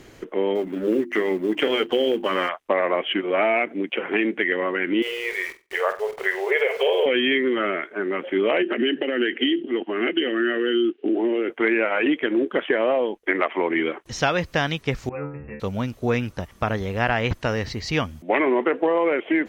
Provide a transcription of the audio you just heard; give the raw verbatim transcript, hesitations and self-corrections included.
Oh, mucho, mucho de todo para, para la ciudad, mucha gente que va a venir y va a contribuir a todo ahí en la, en la ciudad y también para el equipo. Los fanáticos van a ver un juego de estrellas ahí que nunca se ha dado en la Florida. ¿Sabes, Tani, qué fue lo que tomó en cuenta para llegar a esta decisión? Bueno, no te puedo decir